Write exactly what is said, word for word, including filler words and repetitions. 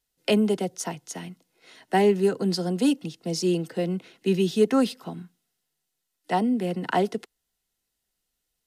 Ende der Zeit sein, weil wir unseren Weg nicht mehr sehen können, wie wir hier durchkommen. Dann werden alte